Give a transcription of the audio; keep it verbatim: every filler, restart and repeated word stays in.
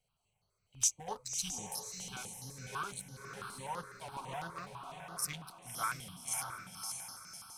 Die Sportteams der University of North Carolina sind Lions.